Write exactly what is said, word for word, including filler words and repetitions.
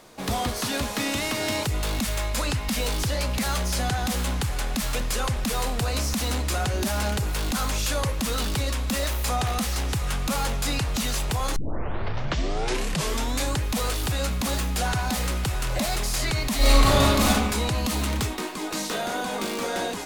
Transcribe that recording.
Want to be, we can take our time, but don't go wasting my life. I'm sure we'll get there fast. Body just wants a new world filled with life, exceeding all I need. Summer